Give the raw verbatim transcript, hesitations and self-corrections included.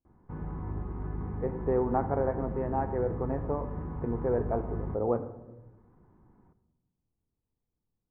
Este, una carrera que no tiene nada que ver con eso, tengo que ver cálculo, pero bueno.